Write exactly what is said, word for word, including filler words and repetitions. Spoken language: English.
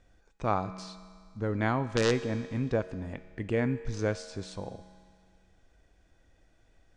Thoughts, though now vague and indefinite, again possessed his soul.